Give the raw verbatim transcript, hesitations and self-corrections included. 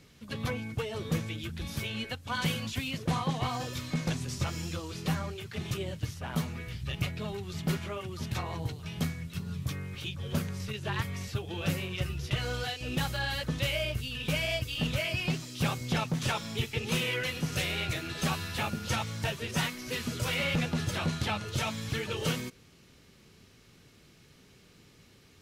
The Great Whale River, you can see the pine trees fall. As the sun goes down, you can hear the sound that echoes Woodrow's call. He puts his axe away until another day. Yeah, yeah. Chop, chop, chop, you can hear him sing. And chop, chop, chop, as his axe is swinging. Chop, chop, chop through the woods.